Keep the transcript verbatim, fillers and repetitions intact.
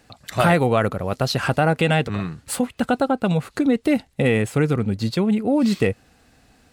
介護があるから私働けないとか、はい、そういった方々も含めて、えー、それぞれの事情に応じて